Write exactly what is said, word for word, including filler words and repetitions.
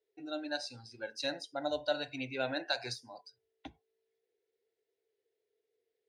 denominacions divergents van adoptar definitivament aquest mot.